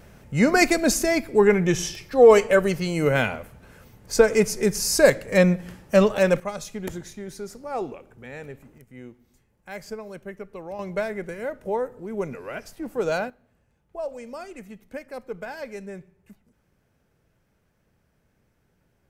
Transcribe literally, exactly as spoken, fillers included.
You make a mistake, we're going to destroy everything you have. So it's it's sick. And and and the prosecutor's excuse is, well, look, man, if if you accidentally picked up the wrong bag at the airport, we wouldn't arrest you for that. Well, we might if you pick up the bag and then